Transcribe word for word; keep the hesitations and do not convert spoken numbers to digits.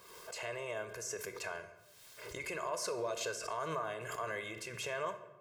ten a.m. Pacific Time. You can also watch us online on our YouTube channel